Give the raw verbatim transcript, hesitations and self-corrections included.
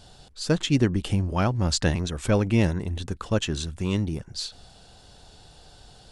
Such either became wild mustangs or fell again into the clutches of the Indians.